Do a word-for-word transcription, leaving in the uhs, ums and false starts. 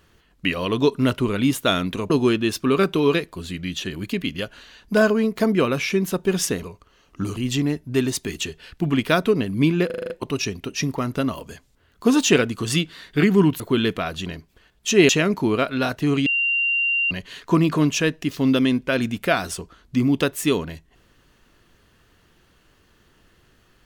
Biologo, naturalista, antropologo ed esploratore, così dice Wikipedia, Darwin cambiò la scienza per Sero, l'origine delle specie, pubblicato nel milleottocentocinquantanove. Cosa c'era di così rivoluzionario a quelle pagine? C'è, c'è ancora la teoria con i concetti fondamentali di caso, di mutazione,